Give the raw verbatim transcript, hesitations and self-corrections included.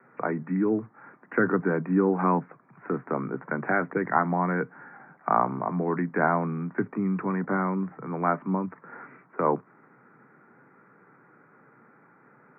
ideal, to check out the Ideal Health system. It's fantastic. I'm on it. Um, I'm already down fifteen, twenty pounds in the last month. So